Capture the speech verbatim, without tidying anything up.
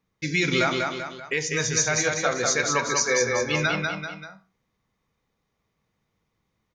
escribirla, es necesario establecer lo que se denomina